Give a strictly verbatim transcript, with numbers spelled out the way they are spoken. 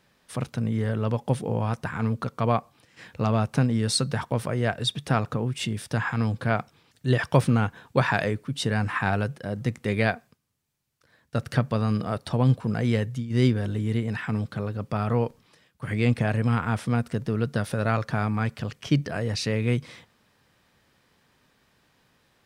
afartan iyo laba qof oo hadda xanuunka qaba. labaatan iyo saddex qof ayaa isbitaalka u jiifta xanuunka. lix qofna waxa ay ku jiraan xaalad degdega. dad ka badan toban kun ayaa diiday baa la yiri in xanuunka laga baaro. ku-xigeenka arrimaha caafimaadka dowladda federaalka Michael Kidd ayaa sheegay